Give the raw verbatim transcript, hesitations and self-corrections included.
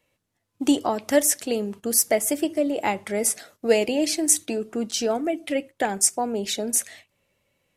The authors claim to specifically address variations due to geometric transformations